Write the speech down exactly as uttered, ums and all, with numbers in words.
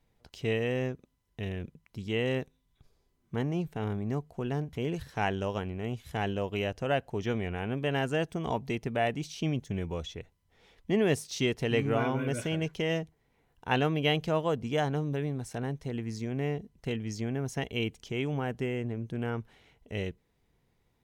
که دیگه من نمیفهمم اینا کلا خیلی خلاقن. اینا این خلاقیت ها رو از کجا میارن؟ به نظرتون آپدیت بعدیش چی میتونه باشه؟ میدونید چیه تلگرام؟ مثل اینه که الان میگن که آقا دیگه الان ببین مثلا تلویزیون تلویزیون مثلا هشت کی اومده، نمیدونم